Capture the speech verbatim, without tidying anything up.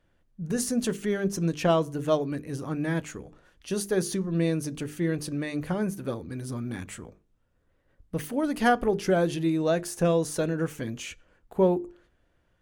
This interference in the child's development is unnatural, just as Superman's interference in mankind's development is unnatural. Before the Capitol tragedy, Lex tells Senator Finch, quote,